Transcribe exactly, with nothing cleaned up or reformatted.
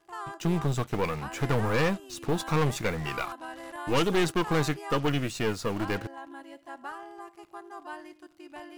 중 분석해보는 최동호의 스포츠 칼럼 시간입니다. 월드 베이스볼 클래식 더블유비씨에서 우리 대표